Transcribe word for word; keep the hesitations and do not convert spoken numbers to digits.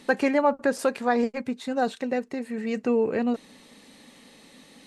Só que ele é uma pessoa que vai repetindo, acho que ele deve ter vivido, eu não